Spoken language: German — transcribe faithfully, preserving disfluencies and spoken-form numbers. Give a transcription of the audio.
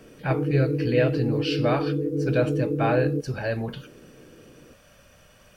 Abwehr klärte nur schwach, sodass der Ball zu Helmut